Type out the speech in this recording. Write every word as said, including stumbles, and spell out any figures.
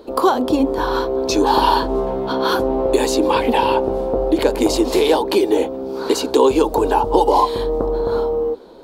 看见啊！秋霞，也是歹啦，你家己身体要紧的，也是多休困啦，好无？